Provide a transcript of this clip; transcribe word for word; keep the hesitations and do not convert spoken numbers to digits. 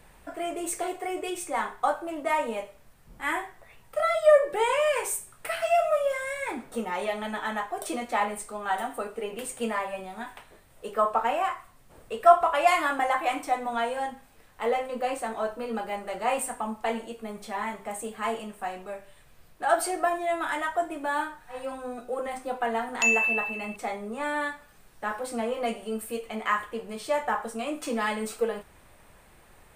three days, kahit three days lang, oatmeal diet. Ha? Try your best! Kaya mo yan! Kinaya nga ng anak ko, china-challenge ko nga lang for three days, kinaya niya nga. Ikaw pa kaya? Ikaw pa kaya nga, malaki ang tiyan mo ngayon. Alam nyo guys, ang oatmeal maganda guys sa pampaliit ng tiyan kasi high in fiber. Na-obserbahan nyo naman anak ko, di ba? Yung unas niya pa lang na ang laki-laki ng tiyan niya. Tapos ngayon, nagiging fit and active na siya. Tapos ngayon, challenge ko lang.